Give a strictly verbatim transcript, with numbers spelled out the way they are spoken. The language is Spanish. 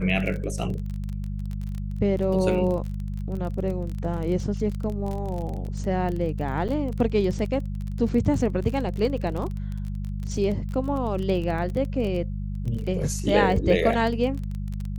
terminan reemplazando. Pero Entonces, una pregunta, ¿y eso sí es como, o sea, legal? ¿eh? Porque yo sé que tú fuiste a hacer práctica en la clínica, ¿no? Sí es como legal de que eh, pues, sea, le, estés legal. con alguien.